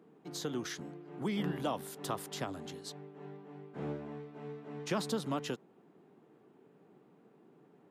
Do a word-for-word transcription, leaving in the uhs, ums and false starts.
Solution. We love tough challenges. Just as much as